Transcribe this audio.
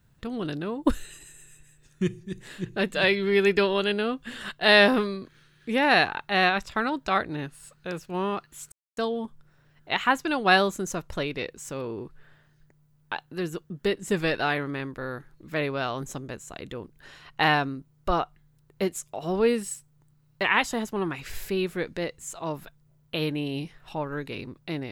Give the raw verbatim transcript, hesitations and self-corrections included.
don't want to know. I, I really don't want to know. Um, yeah, uh, Eternal Darkness is one. Still, it has been a while since I've played it, so I, there's bits of it that I remember very well, and some bits that I don't. Um, but it's always. It actually has one of my favorite bits of any horror game in it.